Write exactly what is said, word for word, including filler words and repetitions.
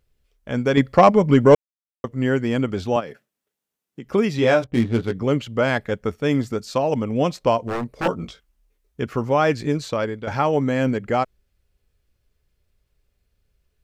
and that he probably wrote near the end of his life. Ecclesiastes is a glimpse back at the things that Solomon once thought were important. It provides insight into how a man that got